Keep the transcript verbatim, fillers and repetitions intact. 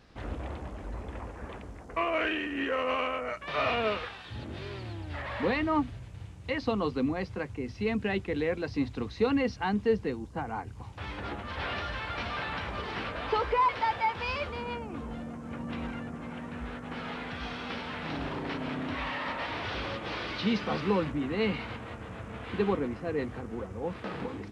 Ay, uh, uh. Bueno, eso nos demuestra que siempre hay que leer las instrucciones antes de usar algo. ¡Sujétate, Billy! Chispas, lo olvidé. Debo revisar el carburador.